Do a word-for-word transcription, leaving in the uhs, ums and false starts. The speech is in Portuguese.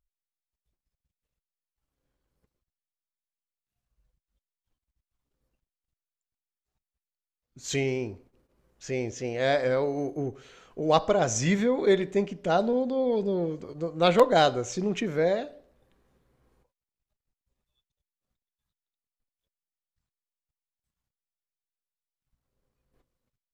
Sim, sim, sim. É, é o, o, o aprazível, ele tem que estar no, no- no- no- na jogada. Se não tiver.